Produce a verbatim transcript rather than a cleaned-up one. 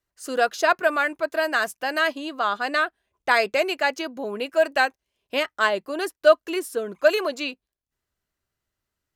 सुरक्षा प्रमाणपत्र नासतना हीं वाहनां टायटॅनिकाची भोंवडी करतात हें आयकूनच तकली सणकली म्हजी.